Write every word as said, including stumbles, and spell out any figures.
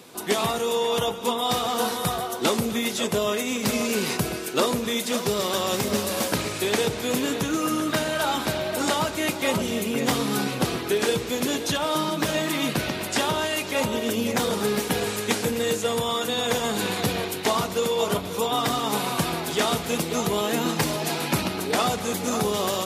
प्यारो रब्बा लंबी जुदाई लंबी जुदाई तेरे बिन दिल मेरा लागे कहीं ना तेरे बिन चाह मेरी जाए कहीं ना कितने ज़माने बाद ओ रब्बा याद तू आया याद तू आया।